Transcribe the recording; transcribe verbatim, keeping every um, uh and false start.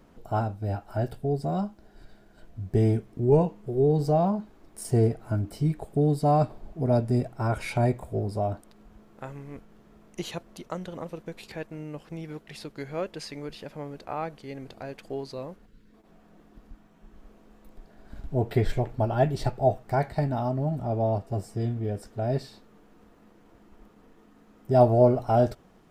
A wäre Altrosa, B Urrosa, C Antikrosa oder D Archaikrosa? Ähm, ich habe die anderen Antwortmöglichkeiten noch nie wirklich so gehört, deswegen würde ich einfach mal mit A gehen, mit Altrosa. Okay, ich log mal ein. Ich habe auch gar keine Ahnung, aber das sehen wir jetzt gleich. Jawohl, Alt.